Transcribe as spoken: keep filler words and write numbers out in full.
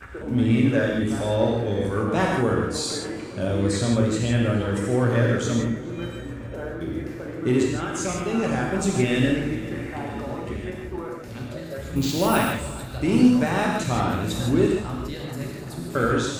mean that you fall over backwards uh, with somebody's hand on your forehead or some. It is not something that happens again in life. Being baptized with first